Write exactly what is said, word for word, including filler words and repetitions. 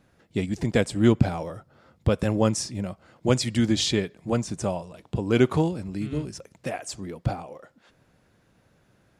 yeah, you think that's real power. But then once, you know, once you do this shit, once it's all like political and legal, mm. it's like, that's real power.